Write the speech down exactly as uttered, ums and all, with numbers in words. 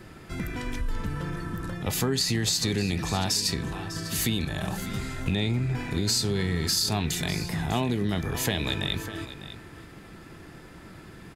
A first-year student in class two, female. Name, Usui something. I don't even remember her family name.